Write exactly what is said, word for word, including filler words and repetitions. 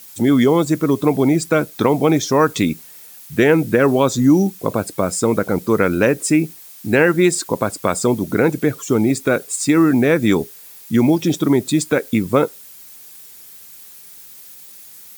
dois mil e onze pelo trombonista Trombone Shorty, Then There Was You, com a participação da cantora Letzi, Nervous, com a participação do grande percussionista Cyril Neville e o multi-instrumentista Ivan